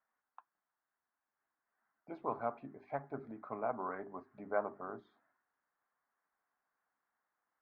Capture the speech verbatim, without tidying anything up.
This will help you effectively collaborate with developers